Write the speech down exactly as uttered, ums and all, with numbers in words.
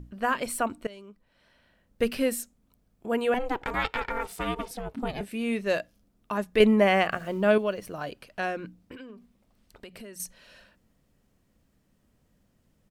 that is something, because when you end up, and I, I say this from a point of view that I've been there and I know what it's like, um, because